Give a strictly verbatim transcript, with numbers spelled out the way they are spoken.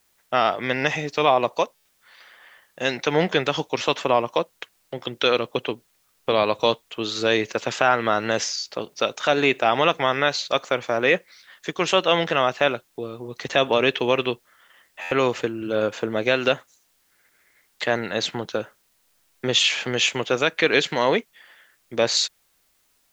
آه، من ناحية العلاقات، انت ممكن تاخد كورسات في العلاقات، ممكن تقرا كتب في العلاقات وازاي تتفاعل مع الناس، ت- ت- تخلي تعاملك مع الناس اكثر فعالية. في كورسات اه ممكن ابعتها لك، و- وكتاب قريته برضو حلو في ال- في المجال ده، كان اسمه ت... مش مش متذكر اسمه قوي، بس